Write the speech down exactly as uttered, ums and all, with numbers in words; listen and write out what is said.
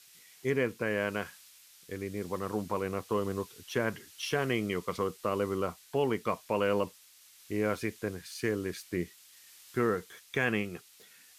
edeltäjänä, eli Nirvanan rumpalina toiminut Chad Channing, joka soittaa levyllä Polly-kappaleella, ja sitten cellisti Kirk Canning.